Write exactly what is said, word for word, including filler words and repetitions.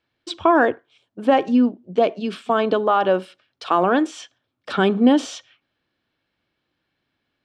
part that you that you find a lot of tolerance, kindness,